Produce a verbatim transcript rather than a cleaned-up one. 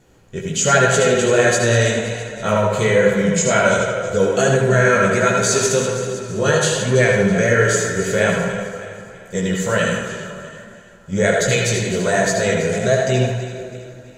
If you try to change your last name, I don't care if you try to go underground and get out the system. Once you have embarrassed your family and your friends, you have tainted your last name. There's nothing